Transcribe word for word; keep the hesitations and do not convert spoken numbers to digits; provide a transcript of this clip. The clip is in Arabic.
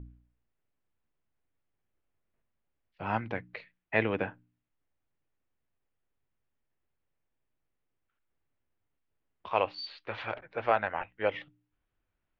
فهمتك، حلو ده. خلاص اتفق... اتفقنا يا معلم، يلا.